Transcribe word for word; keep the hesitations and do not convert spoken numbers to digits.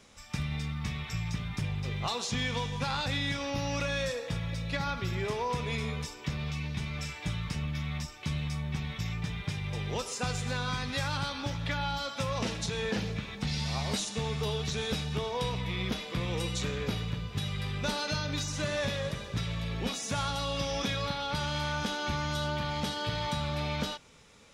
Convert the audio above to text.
Ausivo taiure kamioni, od saznanja muka dođe, a što dođe to i prođe. Nada mi se uzaludila.